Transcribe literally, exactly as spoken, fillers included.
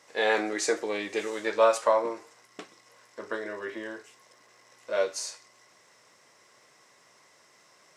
And we simply did what we did last problem. I'm bringing it over here. That's